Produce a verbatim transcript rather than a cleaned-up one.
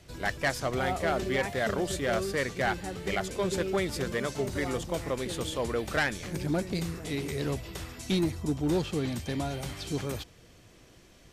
La Casa Blanca advierte a Rusia acerca de las consecuencias de no cumplir los compromisos sobre Ucrania. El remarque eh, era inescrupuloso en el tema de sus relaciones.